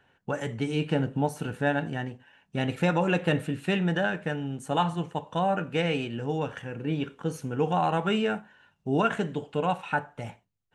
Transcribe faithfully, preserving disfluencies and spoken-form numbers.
وقد ايه كانت مصر فعلا يعني. يعني كفايه بقول لك، كان في الفيلم ده كان صلاح ذو الفقار جاي اللي هو خريج قسم لغه عربيه، وواخد دكتوراه في حتى.